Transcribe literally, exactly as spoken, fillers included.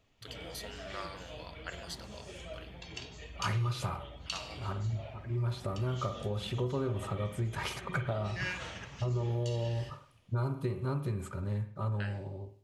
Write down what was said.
時もそんなのはありましたか、やっぱり。ありました。あありました。なんかこう仕事でも差がついたりとか、あのーなんて、なんていうんですかね。あはい。のー